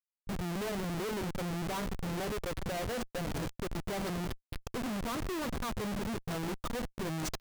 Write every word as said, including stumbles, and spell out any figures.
men and women from Iraq and Lebanon, and it's becoming, it's exactly what happened to the early Christians.